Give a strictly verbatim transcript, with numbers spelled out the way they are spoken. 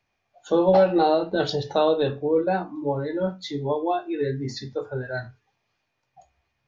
Fue gobernador de los estados de Puebla, Morelos, Chihuahua y del Distrito Federal.